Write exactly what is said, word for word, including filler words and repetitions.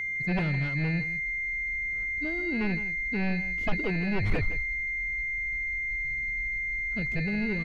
สักอย่างนะมึงนั่งมึงมึงคิดเองนี่หัดคิดนั่งนี่วะ